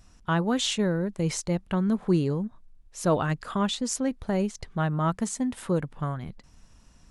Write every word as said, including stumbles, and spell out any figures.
I was sure they stepped on the wheel, so I cautiously placed my moccasined foot upon it.